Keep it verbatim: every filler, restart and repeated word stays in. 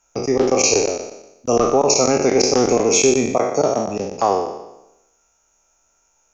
Normativa tercera, de la qual s'emet aquesta declaració d'impacte ambiental.